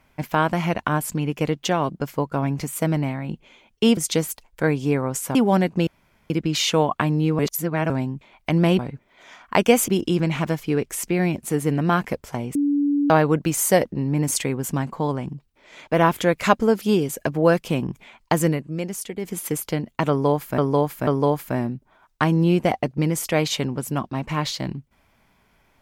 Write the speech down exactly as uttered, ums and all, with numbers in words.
My father had asked me to get a job before going to seminary, even just for a year or so. He wanted me to be sure I knew what I was doing, and maybe, I guess he'd even have a few experiences in the marketplace, so I would be certain ministry was my calling. But after a couple of years of working as an administrative assistant at a law firm, a law firm, a law firm, I knew that administration was not my passion.